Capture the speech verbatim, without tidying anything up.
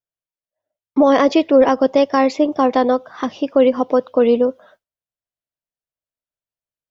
মই আজি তোৰ আগতে কাৰচিং কাৰ্টানক সাক্ষী কৰি শপত কৰিলোঁ।